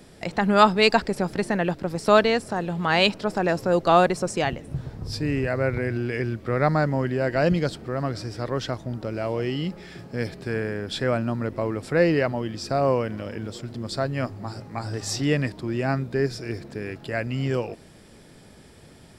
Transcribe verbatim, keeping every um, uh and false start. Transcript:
Estas nuevas becas que se ofrecen a los profesores, a los maestros, a los educadores sociales. Sí, a ver, el, el programa de movilidad académica es un programa que se desarrolla junto a la O E I, este, lleva el nombre Paulo Freire, ha movilizado en, lo, en los últimos años más, más de cien estudiantes este, que han ido